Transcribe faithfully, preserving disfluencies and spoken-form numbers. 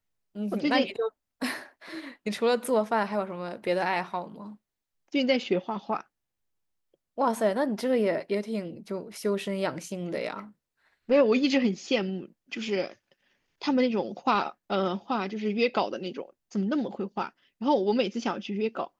嗯哼，我最近那你就你除了做饭还有什么别的爱好吗？最近在学画画，哇塞，那你这个也也挺就修身养性的呀。没有，我一直很羡慕，就是他们那种画，呃，画就是约稿的那种，怎么那么会画？然后我每次想要去约稿，